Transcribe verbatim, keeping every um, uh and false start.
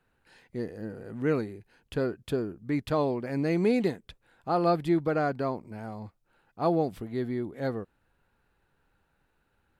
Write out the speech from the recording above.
Uh, really, to, to be told, and they mean it. I loved you, but I don't now. I won't forgive you ever.